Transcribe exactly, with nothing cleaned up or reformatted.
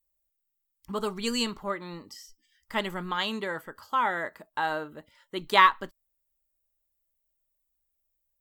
both a really important kind of reminder for Clarke of the gap between